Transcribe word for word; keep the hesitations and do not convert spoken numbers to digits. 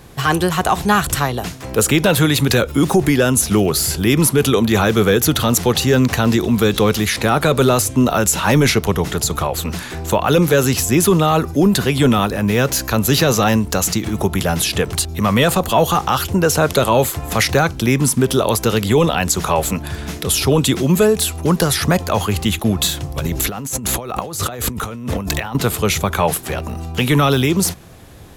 Handel hat auch Nachteile. Das geht natürlich mit der Ökobilanz los. Lebensmittel um die halbe Welt zu transportieren, kann die Umwelt deutlich stärker belasten, als heimische Produkte zu kaufen. Vor allem wer sich saisonal und regional ernährt, kann sicher sein, dass die Ökobilanz stimmt. Immer mehr Verbraucher achten deshalb darauf, verstärkt Lebensmittel aus der Region einzukaufen. Das schont die Umwelt und das schmeckt auch richtig gut, weil die Pflanzen voll ausreifen können und erntefrisch verkauft werden. Regionale Lebensmittel